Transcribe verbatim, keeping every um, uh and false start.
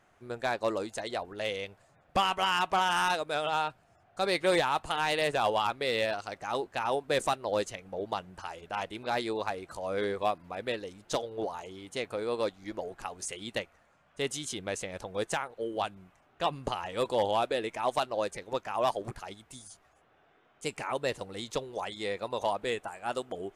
咁樣梗係個女仔又靚，巴啦巴啦咁樣啦。咁亦都有一派咧就話咩係搞搞咩婚外情冇問題，但係點解要係佢？佢話唔係咩李宗偉，即係佢嗰個羽毛球死敵，即係之前咪成日同佢爭奧運金牌嗰個，話咩你搞婚外情咁啊搞得好睇啲，即係搞咩同李宗偉嘅咁啊？佢話咩大家都冇